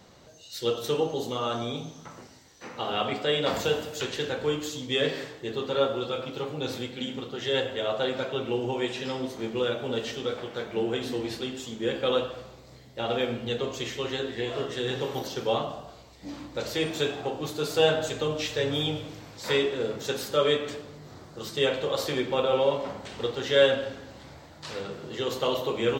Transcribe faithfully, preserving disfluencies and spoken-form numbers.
Slepcovo poznání. A já bych tady napřed přečet takový příběh. Je to teda, bude taky trochu nezvyklý, protože já tady takhle dlouho většinou z Bible jako nečtu, tak, tak dlouhý souvislý příběh, ale já nevím, mně to přišlo, že, že, je, to, že je to potřeba. Tak si před, pokuste se při tom čtení si e, představit, prostě jak to asi vypadalo, protože e, že stalo to v Jeruzalému.